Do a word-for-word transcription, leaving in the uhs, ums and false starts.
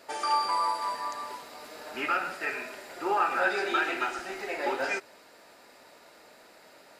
にばん線ドアが閉まります。